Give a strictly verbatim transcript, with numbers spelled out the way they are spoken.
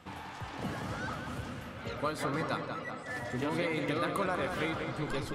¿Cuál es su meta? Tengo que intentar colar el free, que es